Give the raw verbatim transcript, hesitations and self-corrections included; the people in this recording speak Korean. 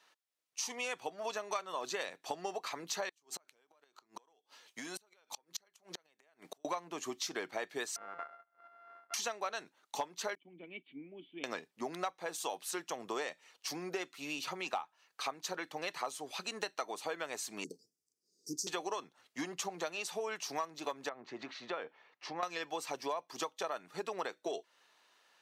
추미애 법무부 장관은 어제 법무부 감찰 조사 결과를 근거로 윤석열 검찰총장에 대한 고강도 조치를 발표했습니다. 추 장관은 검찰총장의 직무수행을 용납할 수 없을 정도의 중대 비위 혐의가 감찰을 통해 다수 확인됐다고 설명했습니다. 구체적으로는 윤 총장이 서울중앙지검장 재직 시절 중앙일보 사주와 부적절한 회동을 했고